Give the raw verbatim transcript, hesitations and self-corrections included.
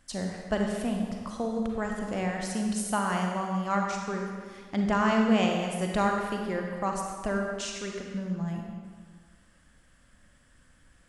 but a faint, cold breath of air seemed to sigh along the arched roof and die away as the dark figure crossed the third streak of moonlight.